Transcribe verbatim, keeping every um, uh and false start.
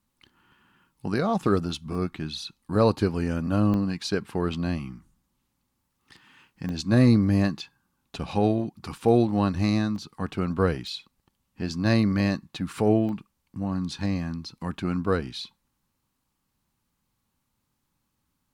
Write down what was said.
Well, the author of this book is relatively unknown except for his name. And his name meant to hold, to fold one's hands or to embrace. His name meant to fold one's hands or to embrace.